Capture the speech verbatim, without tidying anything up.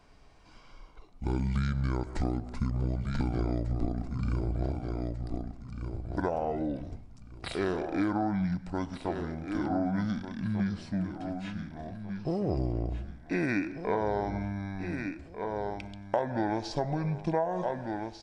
La linea tra il Piemonte e Lombardia. Bravo. Eh, ero lì praticamente, ero lì, lì sul Ticino. Oh. E, um, e um, allora siamo entrati, allora